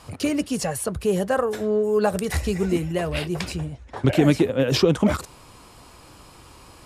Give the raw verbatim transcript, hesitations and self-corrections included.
كاين اللي كيتعصب كيهضر ولا غبيط كيقول ليه لا وهذه فهمتي ما كاين شو عندكم حق